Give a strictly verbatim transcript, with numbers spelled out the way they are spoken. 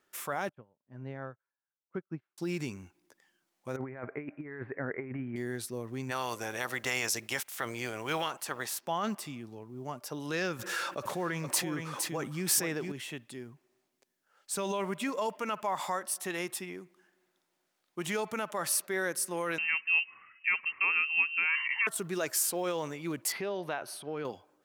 fragile and they are quickly fleeting. Whether we have eight years or eighty years, Lord, we know that every day is a gift from you, and we want to respond to you, Lord. We want to live according, according to, to what you say what that you... we should do. So, Lord, would you open up our hearts today to you? Would you open up our spirits, Lord? And our hearts would be like soil, and that you would till that soil.